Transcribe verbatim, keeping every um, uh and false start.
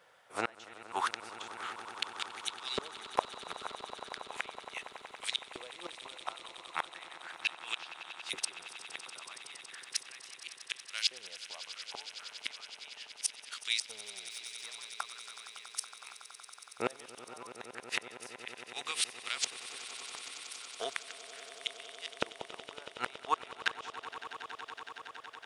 В начале двухтысячных говорилось о новых моделях эффективности преподавания, стратегии поражения слабых школ и важнейших целях по изменению системы образования в целом. На международной конференции педагогов спрашивают опыт и друг у друга наиболее